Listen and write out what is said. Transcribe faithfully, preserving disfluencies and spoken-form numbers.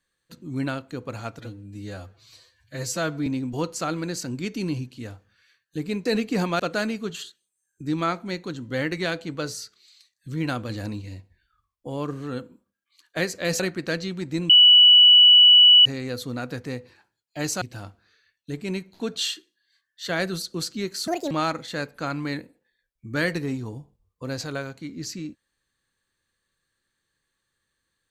वीणा के ऊपर हाथ रख दिया, ऐसा भी नहीं। बहुत साल मैंने संगीत ही नहीं किया, लेकिन तेरे कि हमारा पता नहीं कुछ दिमाग में कुछ बैठ गया कि बस वीणा बजानी है। और ऐस, ऐसे पिताजी भी दिन थे या सुनाते थे, ऐसा ही था। लेकिन एक कुछ शायद उस, उसकी एक सुर मार शायद कान में बैठ गई हो और ऐसा लगा कि इसी